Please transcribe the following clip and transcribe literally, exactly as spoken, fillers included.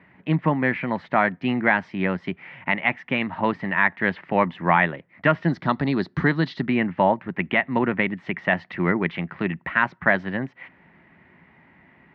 infomercial star Dean Graziosi, and X Games host and actress Forbes Riley. Dustin's company was privileged to be involved with the Get Motivated Success Tour, which included past presidents